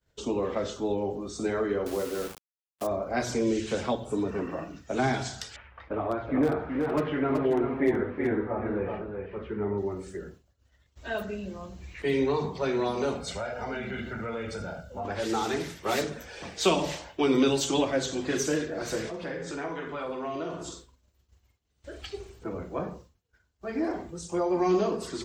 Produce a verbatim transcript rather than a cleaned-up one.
school or high school scenario where they're uh, asking me to help them with improv. And I ask, and I'll ask you now, what's your number one fear? Fear improvisation. What's your number one fear? Oh, being wrong. Being wrong, playing wrong notes, right? How many could, could relate to that? A lot of head nodding, right? So when the middle school or high school kids say it, I say, okay, so now we're going to play all the wrong notes. They're like, what? Like, yeah, let's play all the wrong notes because